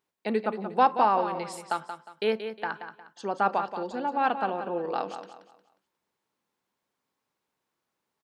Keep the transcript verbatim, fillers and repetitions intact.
ja nyt mä puhun vapauinnista, että sulla tapahtuu siellä vartalon rullausta.